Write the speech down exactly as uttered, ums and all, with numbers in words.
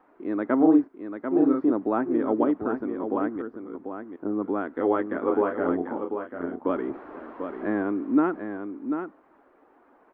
And like I've only, and like I've only seen a black, a white person, a black person, a black, and the black, a white guy, the black guy, the black guy, buddy, buddy, and not, and not.